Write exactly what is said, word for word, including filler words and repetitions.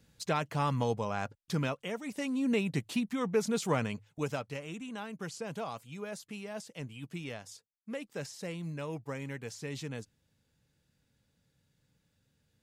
dot com mobile app to mail everything you need to keep your business running with up to eighty-nine percent off U S P S and U P S. Make the same no-brainer decision as